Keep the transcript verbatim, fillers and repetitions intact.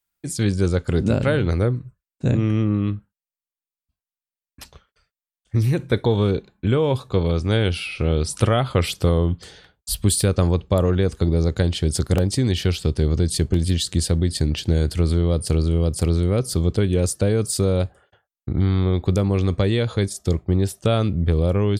везде закрыты, да, правильно, да? Так. М-м- Нет такого легкого, знаешь, страха, что спустя там вот пару лет, когда заканчивается карантин, еще что-то, и вот эти все политические события начинают развиваться, развиваться, развиваться, в итоге остается, куда можно поехать: Туркменистан, Беларусь,